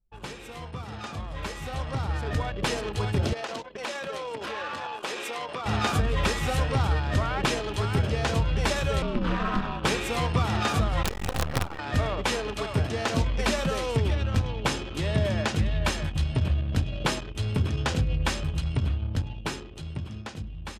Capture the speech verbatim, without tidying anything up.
It's alright. It's alright. Say what you're dealing with the ghetto. Ghetto. It's alright. Say it's alright. Right? You're dealing with the ghetto. Ghetto. It's alright. You're dealing with the ghetto. Ghetto. Yeah.